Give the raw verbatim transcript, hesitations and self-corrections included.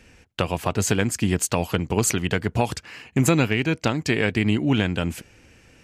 Darauf hatte Zelensky jetzt auch in Brüssel wieder gepocht. In seiner Rede dankte er den E U-Ländern